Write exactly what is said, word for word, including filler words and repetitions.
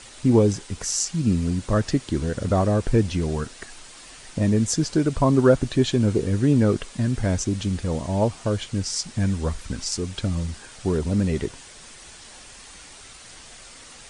He was exceedingly particular about arpeggio work, and insisted upon the repetition of every note and passage until all harshness and roughness of tone were eliminated.